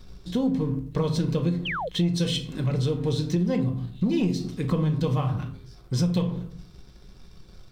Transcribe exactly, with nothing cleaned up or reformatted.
stóp procentowych, czyli coś bardzo pozytywnego, nie jest komentowana. Za to